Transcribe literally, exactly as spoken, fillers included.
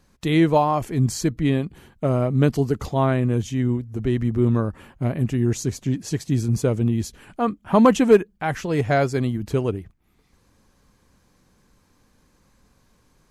stave off incipient uh, mental decline as you, the baby boomer, uh, enter your sixties and seventies. Um, how much of it actually has any utility?